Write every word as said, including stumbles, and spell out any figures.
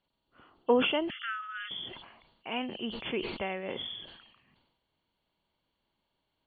Ocean Flowers and Etrees Terrace.